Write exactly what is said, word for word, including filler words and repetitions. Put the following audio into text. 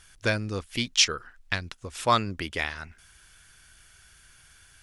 Then the feature and the fun began.